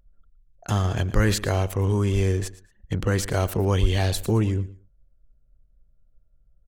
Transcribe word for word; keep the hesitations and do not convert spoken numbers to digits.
Uh, embrace God for who He is. Embrace God for what He has for you.